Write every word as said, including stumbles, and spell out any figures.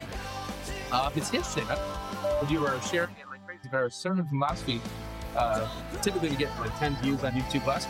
Uh, it's interesting. When you were sharing it like crazy, if I was serving from last week, uh, typically we get like ten views on YouTube last